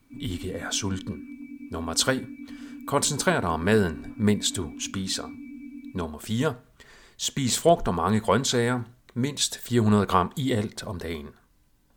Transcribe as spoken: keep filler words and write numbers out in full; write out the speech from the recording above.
ikke er sulten. Nummer tre. Koncentrer dig om maden, mens du spiser. Nummer fire. Spis frugt og mange grøntsager, mindst fire hundrede gram i alt om dagen.